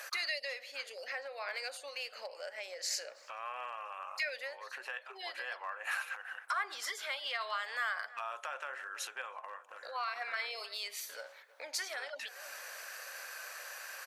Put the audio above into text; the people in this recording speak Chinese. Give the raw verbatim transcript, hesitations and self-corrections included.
对对对 ，P 主他是玩那个竖立口的，他也是啊。对，我觉得我之前对对对我之前也玩那个，但是啊，你之前也玩呐？啊，但但是随便玩玩，但是哇，还蛮有意思。你之前那个。